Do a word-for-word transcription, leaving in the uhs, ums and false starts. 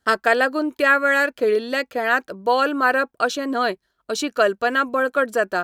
हाका लागून त्या वेळार खेळिल्ल्या खेळांत बॉल मारप अशें न्हय अशी कल्पना बळकट जाता.